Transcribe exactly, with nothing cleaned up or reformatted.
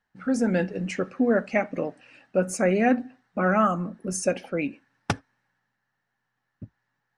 Imprisonment in Tripura capital, but Syed Bairam was set free.